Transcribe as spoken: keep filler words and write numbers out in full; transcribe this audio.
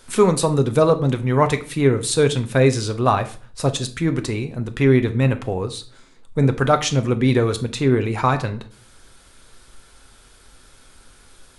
influence on the development of neurotic fear of certain phases of life, such as puberty and the period of menopause, when the production of libido is materially heightened.